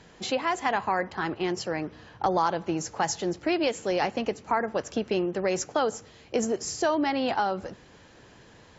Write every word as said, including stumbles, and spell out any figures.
She has had a hard time answering a lot of these questions previously. I think it's part of what's keeping the race close is that so many of